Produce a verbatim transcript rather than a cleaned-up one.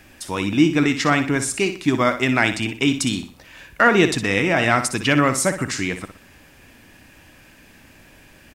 for illegally trying to escape Cuba in nineteen eighty. Earlier today, I asked the General Secretary of the